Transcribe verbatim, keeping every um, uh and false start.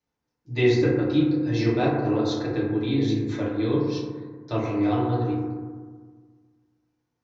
Des de petit ha jugat a les categories inferiors del Reial Madrid.